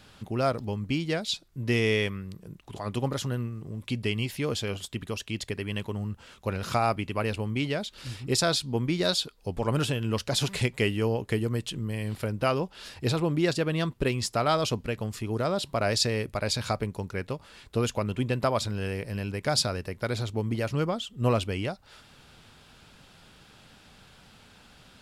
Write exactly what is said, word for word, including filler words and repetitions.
vincular bombillas de cuando tú compras un, un kit de inicio, esos típicos kits que te viene con un con el hub y varias bombillas, uh-huh. esas bombillas, o por lo menos en los casos que, que yo que yo me, me he enfrentado, esas bombillas ya venían preinstaladas o preconfiguradas para ese para ese hub en concreto. Entonces, cuando tú intentabas en el, en el de casa detectar esas bombillas nuevas, no las veía.